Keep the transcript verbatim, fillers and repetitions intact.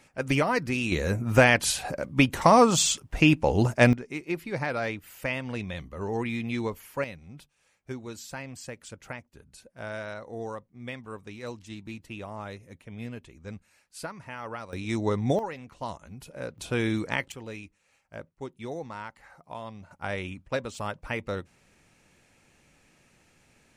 The idea that because people, and if you had a family member or you knew a friend who was same-sex attracted uh, or a member of the L G B T I community, then somehow or other you were more inclined uh, to actually uh, put your mark on a plebiscite paper